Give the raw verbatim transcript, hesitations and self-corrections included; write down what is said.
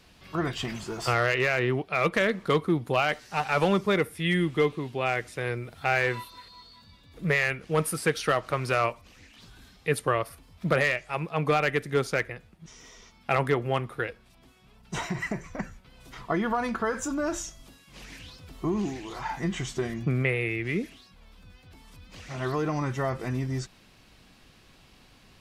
We're gonna change this. All right, yeah, you okay? Goku Black. I, I've only played a few Goku Blacks, and I've, man, once the sixth drop comes out, it's rough. But hey, I'm I'm glad I get to go second. I don't get one crit. Are you running crits in this? Ooh, interesting. Maybe. And I really don't want to drop any of these.